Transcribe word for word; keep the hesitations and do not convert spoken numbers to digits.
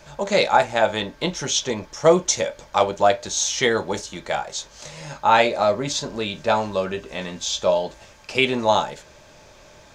Okay, I have an interesting pro tip I would like to share with you guys. I uh, recently downloaded and installed Kdenlive.